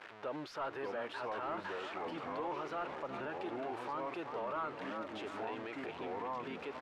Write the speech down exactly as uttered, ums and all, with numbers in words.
दम साधे बैठा था कि दो हज़ार पंद्रह के तूफान के दौरान चेन्नई में कहीं बिजली के